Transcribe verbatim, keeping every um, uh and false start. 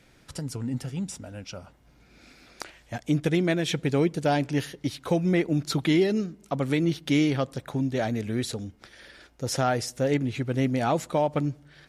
Was ist denn so ein Interimsmanager? Ja, Interimmanager bedeutet eigentlich, ich komme, um zu gehen, aber wenn ich gehe, hat der Kunde eine Lösung. Das heißt, eben, ich übernehme Aufgaben,